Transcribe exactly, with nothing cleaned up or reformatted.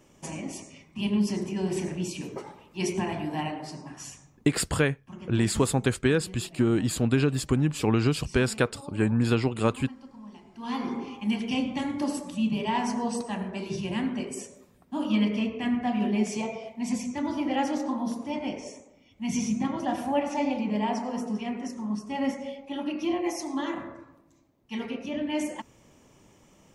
tiene un sentido de servicio y es para ayudar a los demás. Exprès les soixante F P S puisqu'ils sont déjà disponibles sur le jeu sur P S quatre via une mise à jour gratuite. En el que hay tantos liderazgos tan beligerantes, ¿no? Y en el que hay tanta violencia, necesitamos liderazgos como ustedes. Necesitamos la fuerza y el liderazgo de estudiantes como ustedes, que lo que quieren es sumar, que lo que quieren es